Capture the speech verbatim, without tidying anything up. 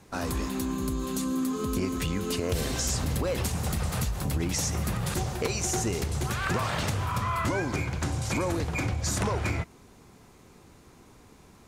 If you can, sweat it, race it, ace it, rock it, roll it, throw it, smoke it.